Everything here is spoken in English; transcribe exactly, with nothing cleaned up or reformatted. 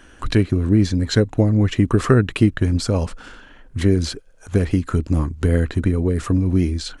particular reason, except one which he preferred to keep to himself, viz., that he could not bear to be away from Louise.